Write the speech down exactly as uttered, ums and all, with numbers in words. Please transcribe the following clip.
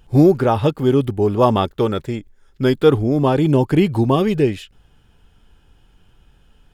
હું ગ્રાહક વિરુદ્ધ બોલવા માંગતો નથી, નહીંતર હું મારી નોકરી ગુમાવી દઈશ.